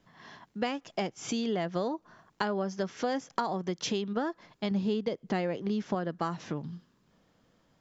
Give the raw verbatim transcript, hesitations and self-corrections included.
Back at sea level, I was the first out of the chamber and headed directly for the bathroom